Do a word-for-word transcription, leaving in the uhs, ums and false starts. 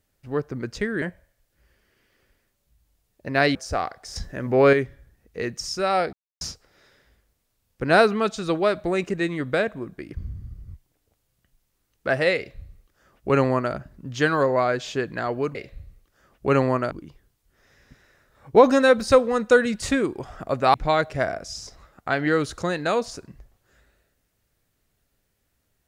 worth of material. And now you socks. And boy, it sucks. But not as much as a wet blanket in your bed would be. But hey, we don't want to generalize shit now, would we? We don't want to. Welcome to episode one thirty-two of the podcast. I'm your host, Clint Nelson.